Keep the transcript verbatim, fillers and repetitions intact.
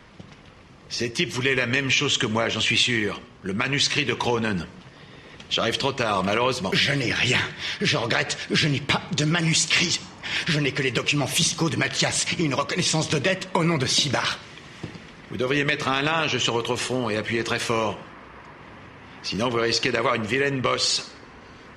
Ces types voulaient la même chose que moi, j'en suis sûr. Le manuscrit de Cronen. J'arrive trop tard, malheureusement. Je n'ai rien. Je regrette, je n'ai pas de manuscrit. Je n'ai que les documents fiscaux de Mathias et une reconnaissance de dette au nom de Sibar. Vous devriez mettre un linge sur votre front et appuyer très fort. Sinon, vous risquez d'avoir une vilaine bosse.